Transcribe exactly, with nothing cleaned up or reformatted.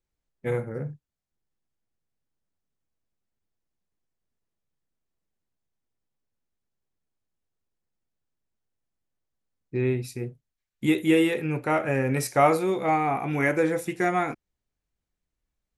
Aham. Sei, sei. E, e aí, no, ca- é, nesse caso, a, a moeda já fica na,